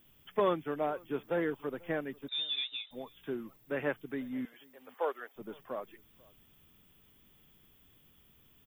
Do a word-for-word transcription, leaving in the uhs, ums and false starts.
funds are not just there for the county to wants to. They have to be used in the furtherance of this project.